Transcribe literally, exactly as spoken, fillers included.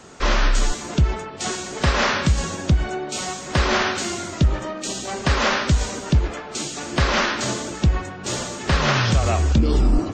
Shut up. No.